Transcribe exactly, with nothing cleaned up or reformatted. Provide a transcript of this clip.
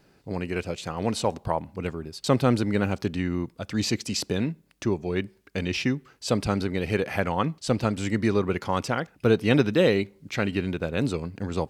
I want to get a touchdown. I want to solve the problem, whatever it is. Sometimes I'm going to have to do a three sixty spin to avoid an issue. Sometimes I'm going to hit it head on. Sometimes there's going to be a little bit of contact. But at the end of the day, I'm trying to get into that end zone and resolve